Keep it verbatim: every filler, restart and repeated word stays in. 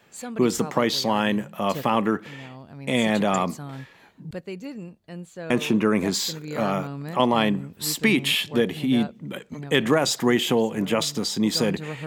who is the Priceline uh, founder. You know, I mean, and um, song, but they didn't. And so mentioned during his uh, online speech that he up, you know, addressed racial injustice, and he said,